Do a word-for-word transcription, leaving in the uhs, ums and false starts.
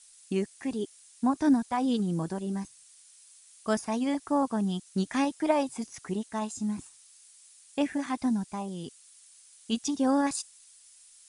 ゆっくり元の体位に戻ります。ご左右交互ににかいくらいずつ繰り返します。F ハトの体位。いち両足。